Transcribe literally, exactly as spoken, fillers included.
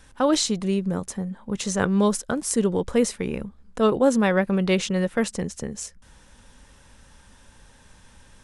I wish you'd leave Milton, which is a most unsuitable place for you, though it was my recommendation in the first instance.